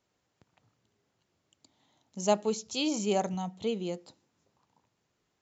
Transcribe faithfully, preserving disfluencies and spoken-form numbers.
запусти зерна привет